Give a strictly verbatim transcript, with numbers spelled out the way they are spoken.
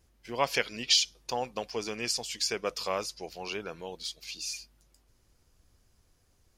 Purafernich tente d'empoisonner sans succès Batraz pour venger la mort de son fils.